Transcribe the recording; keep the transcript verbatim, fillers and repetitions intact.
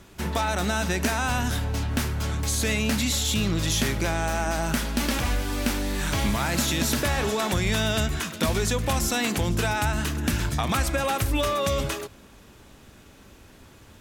Para navegar, sem destino de chegar. Mas te espero amanhã, talvez eu possa encontrar a mais bela flor